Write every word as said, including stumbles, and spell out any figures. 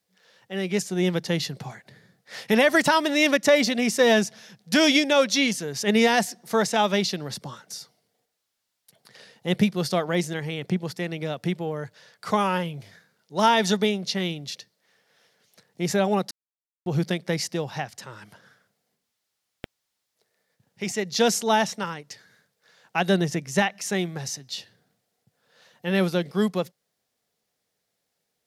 And it gets to the invitation part. And every time in the invitation, he says, do you know Jesus? And he asks for a salvation response. And people start raising their hand. People standing up. People are crying. Lives are being changed. He said, I want to talk to people who think they still have time. He said, just last night, I done this exact same message. And there was a group of